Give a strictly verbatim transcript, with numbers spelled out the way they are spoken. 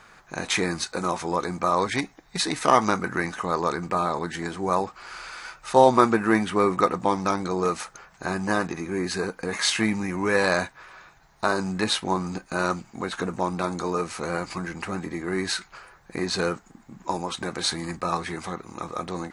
uh, change an awful lot in biology. You see five-membered rings quite a lot in biology as well. Four-membered rings where we've got a bond angle of uh, ninety degrees are, are extremely rare, and this one um, where it's got a bond angle of uh, one hundred twenty degrees is uh, almost never seen in biology. In fact, I don't think